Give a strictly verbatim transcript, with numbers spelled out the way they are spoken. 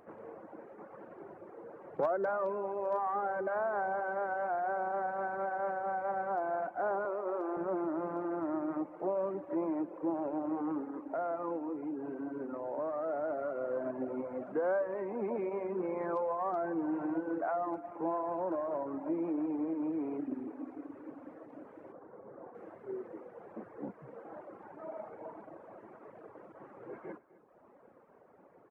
ولو على أنفسكم أو الوالدين والأقربين